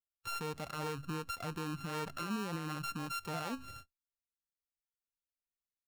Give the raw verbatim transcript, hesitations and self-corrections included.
so that our groups are being heard on the international scale.